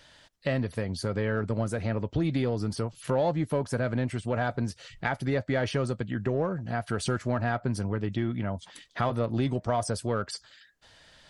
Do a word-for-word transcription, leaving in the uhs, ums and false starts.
end of things. So they're the ones that handle the plea deals. And so for all of you folks that have an interest, what happens after the F B I shows up at your door, after a search warrant happens, and where they do, you know, how the legal process works,